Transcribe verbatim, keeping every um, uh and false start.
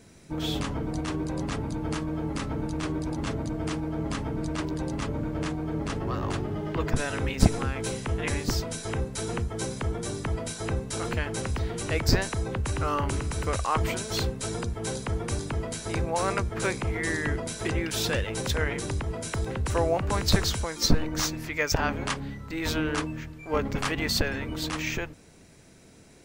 Wow, look at that amazing lag. Anyways. Okay. Exit. Um, go to options. You want to put your video settings, alright? For one point six point six, if you guys haven't, these are what the video settings should